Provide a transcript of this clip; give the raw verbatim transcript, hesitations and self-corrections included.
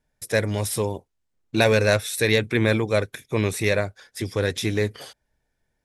Está hermoso. La verdad, sería el primer lugar que conociera si fuera a Chile.